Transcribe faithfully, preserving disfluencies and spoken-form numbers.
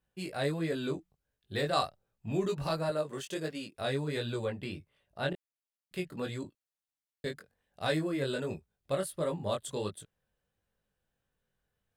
ఐఓఎల్లు లేదా మూడు భాగాల వృష్ఠగతి ఐఓఎల్లు వంటి అనేక తార్కిక్ మరియు తార్కిక్ ఐఓఎల్లను పరస్పరం మార్చుకోవచ్చు.